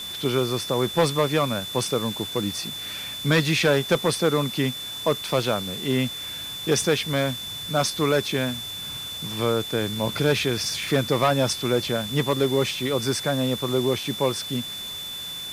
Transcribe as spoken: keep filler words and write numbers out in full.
które zostały pozbawione posterunków policji. My dzisiaj te posterunki odtwarzamy i jesteśmy na stulecie, w tym okresie świętowania stulecia niepodległości, odzyskania niepodległości Polski.